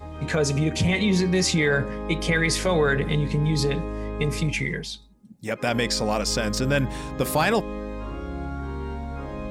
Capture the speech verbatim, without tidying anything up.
because if you can't use it this year, it carries forward and you can use it in future years. Yep, that makes a lot of sense. And then the final